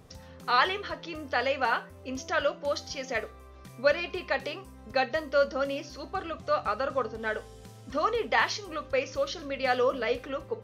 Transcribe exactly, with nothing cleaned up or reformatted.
ఆలిం హకీం తలైవా ఇన్స్టాలో పోస్ట్ చేశాడు. Variety cutting గడ్డంతో Dhoni super look తో అదరగొడుతున్నాడు. ధోని డాషింగ్ లుక్ పై సోషల్ మీడియాలో లైక్లు